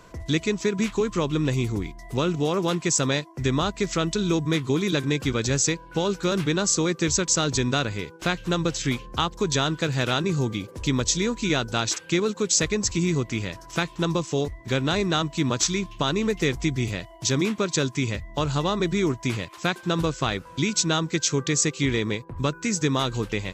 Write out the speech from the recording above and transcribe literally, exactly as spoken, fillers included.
लेकिन फिर भी कोई प्रॉब्लम नहीं हुई। वर्ल्ड वॉर वन के समय दिमाग के फ्रंटल लोब में गोली लगने की वजह से पॉल कर्न बिना सोए तिरसठ साल जिंदा रहे। फैक्ट नंबर थ्री, आपको जानकर हैरानी होगी कि मछलियों की याददाश्त केवल कुछ सेकंड्स की ही होती है। फैक्ट नंबर फोर, गरनाई नाम की मछली पानी में तैरती भी है, जमीन पर चलती है और हवा में भी उड़ती है। फैक्ट नंबर फाइव, लीच नाम के छोटे से कीड़े में बत्तीस दिमाग होते हैं।